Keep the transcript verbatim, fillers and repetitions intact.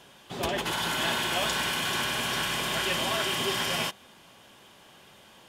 Side, just match it up. I get a lot of these